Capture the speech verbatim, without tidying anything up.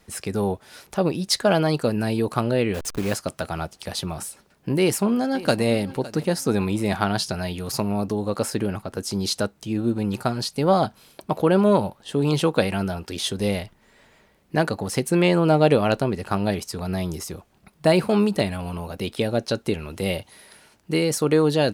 ですけど、多分一から何か内容を考えるよりは作りやすかったかなって気がします。で、そんな中で、ポッドキャストでも以前話した内容をそのまま動画化するような形にしたっていう部分に関しては、まあ、これも商品紹介選んだのと一緒で、なんかこう説明の流れを改めて考える必要がないんですよ。台本みたいなものが出来上がっちゃってるので、で、それをじゃあ